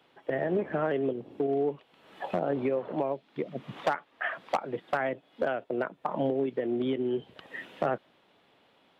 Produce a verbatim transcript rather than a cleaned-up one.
តែនេះហើយមិនគួរយកមកជាឧបសគ្គបដិសេធគណៈបកមួយដែលមាន